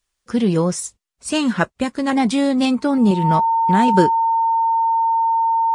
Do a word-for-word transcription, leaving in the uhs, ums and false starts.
来る様子。せんはっぴゃくななじゅうねんトンネルの内部。